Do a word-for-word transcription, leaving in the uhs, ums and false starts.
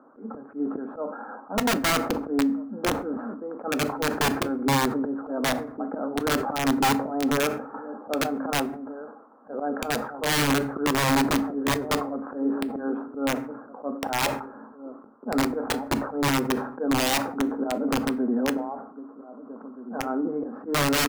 that's used here. So I'm going to basically, this is being kind of a cool picture of views, and basically I have like a real-time view playing here. So as I'm kind of, as I'm kind of scrolling it through here, you can see there's the club face, and here's the club path. And the difference between is the spin loss, get to that in a different video. Um, you can see that